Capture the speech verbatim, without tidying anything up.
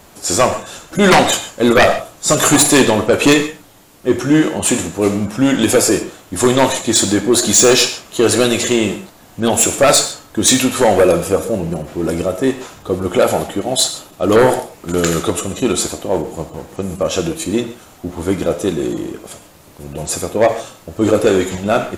C'est simple. Plus l'encre, elle va s'incruster dans le papier, et plus, ensuite, vous ne pourrez plus l'effacer. Il faut une encre qui se dépose, qui sèche, qui reste bien écrit, mais en surface, que si toutefois on va la faire fondre, bien on peut la gratter, comme le claf en l'occurrence, alors, le, comme ce qu'on écrit, le Sefer Torah, vous prenez une paracha de Tfilin, vous pouvez gratter les... Enfin, dans le Sefer Torah, on peut gratter avec une lame, et